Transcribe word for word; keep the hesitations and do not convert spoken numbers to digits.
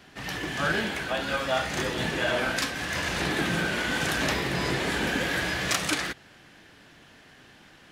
Pardon? I know that feeling, yeah.